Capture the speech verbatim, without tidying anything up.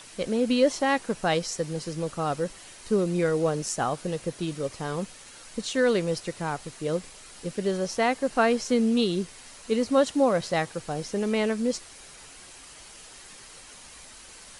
"It may be a sacrifice," said Missus Micawber, "to immure one's self in a cathedral town; but surely, Mister Copperfield, if it is a sacrifice in me, it is much more a sacrifice in a man of Mister